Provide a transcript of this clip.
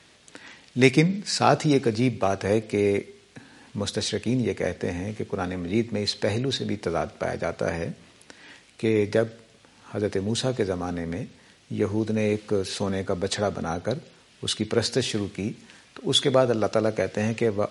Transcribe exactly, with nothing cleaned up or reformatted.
लेकिन साथ ही एक अजीब बात है कि मुस्तशरिकीन ये कहते हैं कि कुरान मजीद में इस पहलू से भी तज़ाद पाया जाता है कि जब हज़रत मूसा के ज़माने में यहूद ने एक सोने का बछड़ा बनाकर उसकी परस्तिश शुरू की, तो उसके बाद अल्लाह ताला कहते हैं कि व